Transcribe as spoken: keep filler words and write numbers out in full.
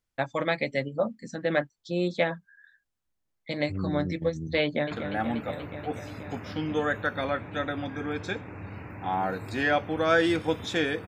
la forma que te digo, que son de mantequilla, en el, como en tipo estrella. Lemon colour, খুব সুন্দর একটা colour চার্টের মধ্যে রয়েছে। আর যে আপুরাই হচ্ছে